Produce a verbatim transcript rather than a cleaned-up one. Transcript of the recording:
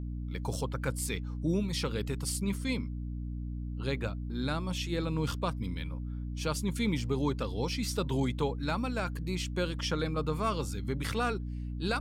לקוחות הקצה, הוא משרת את הסניפים. רגע, למה שיהיה לנו אכפת ממנו? שהסניפים ישברו את הראש, יסתדרו איתו, למה להקדיש פרק שלם לדבר הזה? ובכלל, למה